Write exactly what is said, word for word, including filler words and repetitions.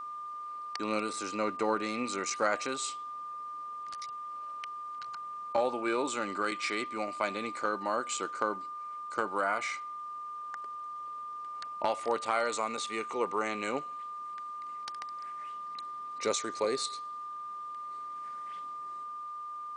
You'll notice there's no door dings or scratches. All the wheels are in great shape. You won't find any curb marks or curb, curb rash. All four tires on this vehicle are brand new, just replaced.